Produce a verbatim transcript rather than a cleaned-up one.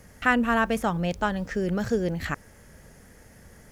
ทานพาราไปสองเม็ดตอนกลางคืนเมื่อคืนค่ะ